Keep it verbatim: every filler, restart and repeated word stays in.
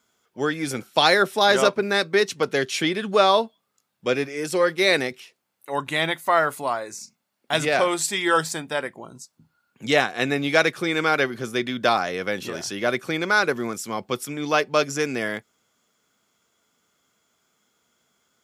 We're using fireflies yep. up in that bitch, but they're treated well, but it is organic. Organic fireflies, as yeah. opposed to your synthetic ones. Yeah, and then you got to clean them out every because they do die eventually. Yeah. So you got to clean them out every once in a while. Put some new light bugs in there.